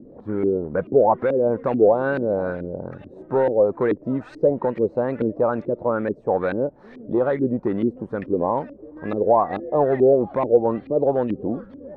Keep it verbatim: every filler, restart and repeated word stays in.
Je, ben pour rappel, un tambourin, euh, sport euh, collectif cinq contre cinq, un terrain de quatre-vingts mètres sur vingt. Les règles du tennis, tout simplement. On a droit à un rebond ou pas, rebond, pas de rebond du tout.